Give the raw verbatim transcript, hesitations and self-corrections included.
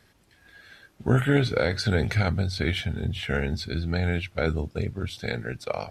Workers' accident compensation insurance is managed by the Labour Standards Office.